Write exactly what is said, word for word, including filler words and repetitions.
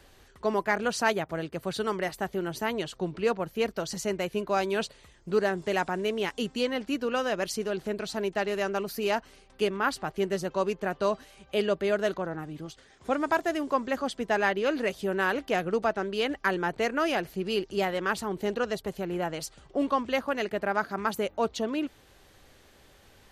como Carlos Saya, por el que fue su nombre hasta hace unos años. Cumplió, por cierto, sesenta y cinco años durante la pandemia y tiene el título de haber sido el centro sanitario de Andalucía que más pacientes de COVID trató en lo peor del coronavirus. Forma parte de un complejo hospitalario, el regional, que agrupa también al materno y al civil y además a un centro de especialidades. Un complejo en el que trabajan más de ocho mil